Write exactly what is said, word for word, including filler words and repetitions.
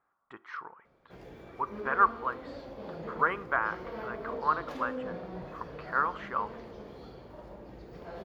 Detroit. What better place to bring back an iconic legend from Carroll Shelby